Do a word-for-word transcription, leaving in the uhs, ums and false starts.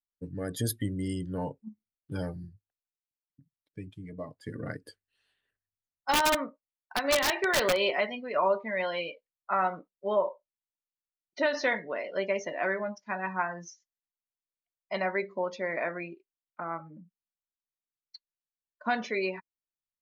It might just be me not um, thinking about it right. Um, I mean, I can relate. I think we all can relate. Um, well, to a certain way. Like I said, everyone's kind of has, in every culture, every um country